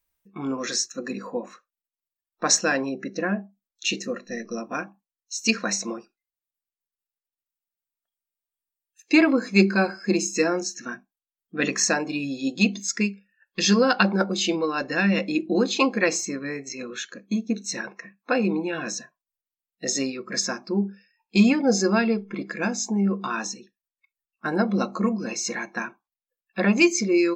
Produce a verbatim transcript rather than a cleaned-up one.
множество грехов. Послание Петра, четвёртая глава, стих восьмой. В первых веках христианства в Александрии Египетской жила одна очень молодая и очень красивая девушка, египтянка, по имени Аза. За ее красоту ее называли прекрасною Азой. Она была круглая сирота. Родители ее